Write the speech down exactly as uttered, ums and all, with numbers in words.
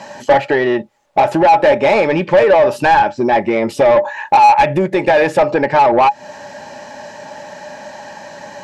frustrated uh, throughout that game, and he played all the snaps in that game. So uh, I do think that is something to kind of watch.